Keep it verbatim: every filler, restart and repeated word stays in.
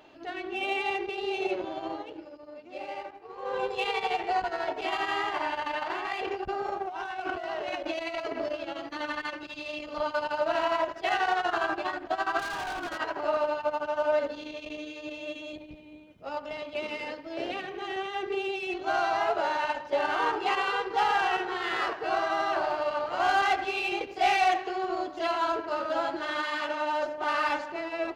To nie miłuj, dziewku, niegodziaju, oj, niechby ja namiłować, ciągle doma chodzi. Ogre niechby ja namiłować, ciągle doma chodzi. Ce tu ciągle do